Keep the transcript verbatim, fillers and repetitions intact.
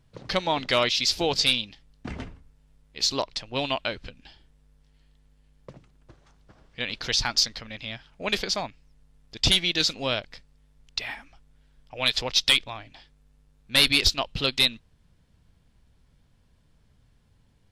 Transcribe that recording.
Come on, guys, she's fourteen. It's locked and will not open. We don't need Chris Hansen coming in here. I wonder if it's on. The T V doesn't work. Damn. I wanted to watch Dateline. Maybe it's not plugged in